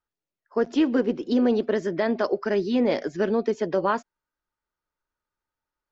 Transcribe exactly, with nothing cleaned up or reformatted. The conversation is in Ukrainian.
Хотів би від імені Президента України звернутися до вас